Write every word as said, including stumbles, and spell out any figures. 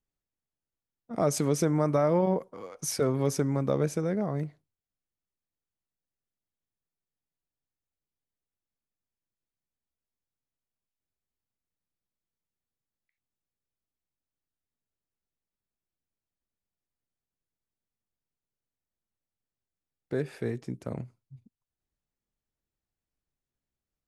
Ah, se você me mandar, eu- se você me mandar, vai ser legal, hein? Perfeito, então.